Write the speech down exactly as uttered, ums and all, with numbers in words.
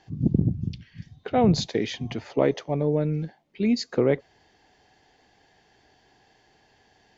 Ground station to Flight one oh one, please correct